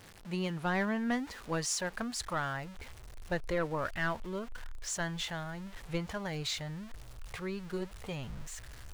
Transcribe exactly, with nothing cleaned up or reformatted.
The environment was circumscribed, but there were outlook, sunshine, ventilation, three good things.